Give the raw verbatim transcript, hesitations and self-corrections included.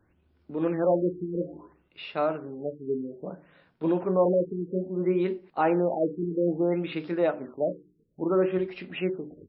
Bunun herhalde şarj nasıl deniyor var. Bu loop'un normal şekli değil. Aynı iPhone'u benzeyen bir şekilde yapmışlar. Burada da şöyle küçük bir şey koyuyor.